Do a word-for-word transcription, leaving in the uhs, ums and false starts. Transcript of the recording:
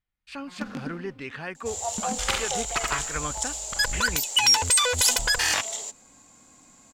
सांसकहरूले देखाएको अत्यधिक आक्रामकता घृणित थियो।